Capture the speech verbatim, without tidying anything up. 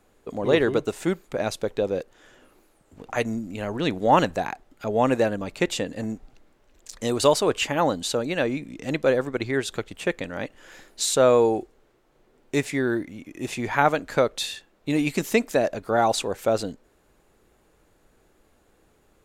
bit more mm-hmm. later, but the food aspect of it, I you know really wanted that. I wanted that in my kitchen, and it was also a challenge. So you know, you, anybody, everybody here has cooked a chicken, right? So if you're if you haven't cooked, you know, you can think that a grouse or a pheasant